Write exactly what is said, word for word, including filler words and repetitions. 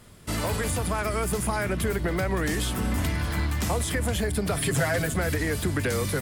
Ook eens, dat waren Earth and Fire natuurlijk met Memories. Hans Schiffers heeft een dagje vrij en heeft mij de eer toebedeeld.